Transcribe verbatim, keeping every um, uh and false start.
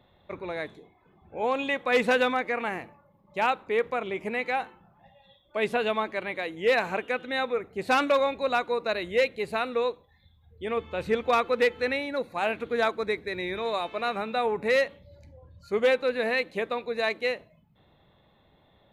को लगा के ओनली पैसा जमा करना है, क्या पेपर लिखने का, पैसा जमा करने का। ये हरकत में अब किसान लोगों को लाको होता रहे। ये किसान लोग यू नो तहसील को आपको देखते नहीं, यू नो फॉरेस्ट को आपको देखते नहीं, यू नो अपना धंधा उठे, सुबह तो जो है खेतों को जाके